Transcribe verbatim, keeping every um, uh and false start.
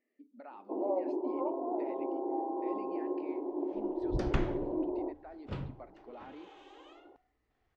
Bravo, non ti astieni, deleghi. Deleghi anche minuziosamente con tutti i dettagli e tutti i particolari.